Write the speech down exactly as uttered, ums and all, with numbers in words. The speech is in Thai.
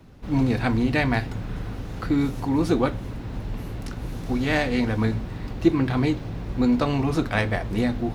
มึงอย่าทำนี้ได้ไหมคือกูรู้สึกว่ากูแย่เองแหละมึงที่มันทำให้มึงต้องรู้สึกอะไรแบบนี้กู